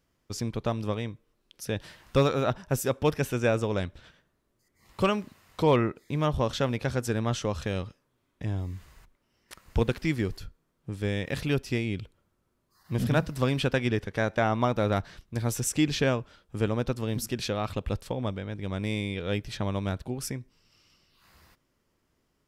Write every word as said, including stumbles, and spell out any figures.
עושים את אותם דברים. אז הפודקאסט הזה יעזור להם. קודם כל, אם אנחנו עכשיו ניקח את זה למשהו אחר, פרודקטיביות, ואיך להיות יעיל. מבחינת הדברים שאתה גילית, כי אתה אמרת, אתה נכנס לסקילשר, ולומד את הדברים, סקילשר אחלה פלטפורמה, באמת, גם אני ראיתי שם לא מעט קורסים.